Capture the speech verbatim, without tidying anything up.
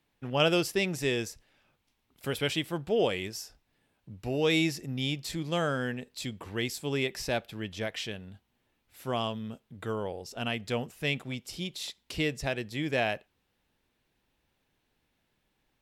And one of those things is, for especially for boys, boys need to learn to gracefully accept rejection from girls. And I don't think we teach kids how to do that.